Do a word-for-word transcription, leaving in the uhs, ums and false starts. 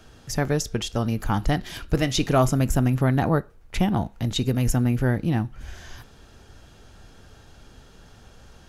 service, which they'll need content. But then she could also make something for a network channel, and she could make something for, you know,